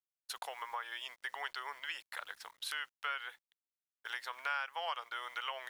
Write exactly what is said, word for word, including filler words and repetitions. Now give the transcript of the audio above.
så kommer man ju inte, det går inte att undvika liksom. Super liksom närvarande under lång